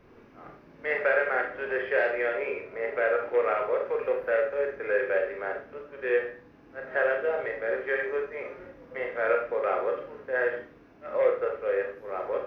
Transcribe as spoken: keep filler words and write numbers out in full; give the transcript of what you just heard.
محور مسدود شریانی، محور خرم‌آباد پرلخترها اطلاعی بعدی مسدود بوده و طرف هم محور جایگزین، محور خرم‌آباد پورتشت و آزاد راه خرم‌آباد